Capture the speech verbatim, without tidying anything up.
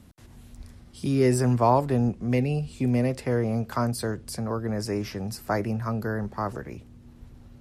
He is involved in many humanitarian concerts and organizations fighting hunger and poverty.